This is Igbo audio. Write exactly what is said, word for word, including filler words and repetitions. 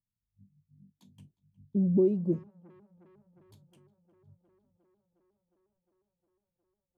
ụgbọ igwe